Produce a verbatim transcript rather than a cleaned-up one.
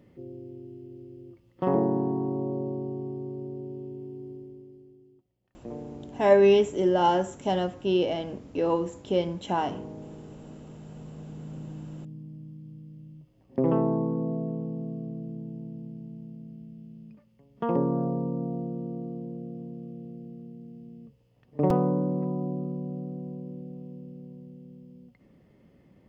Harry's Elias, Kenneth Kee and Yeo Kian Chai.